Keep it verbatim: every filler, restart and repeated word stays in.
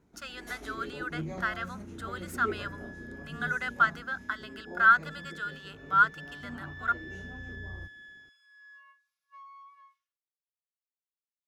ചെയ്യുന്ന ജോലിയുടെ തരവും ജോലി സമയവും നിങ്ങളുടെ പതിവ് അല്ലെങ്കിൽ പ്രാഥമിക ജോലിയെ ബാധിക്കില്ലെന്ന് ഉറപ്പ്